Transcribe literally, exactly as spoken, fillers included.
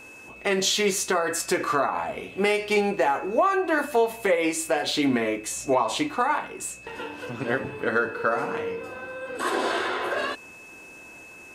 And she starts to cry, making that wonderful face that she makes while she cries. her, her cry.